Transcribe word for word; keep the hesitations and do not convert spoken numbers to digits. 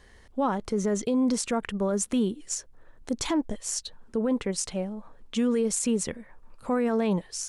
What is as indestructible as these? The Tempest, The Winter's Tale, Julius Caesar, Coriolanus,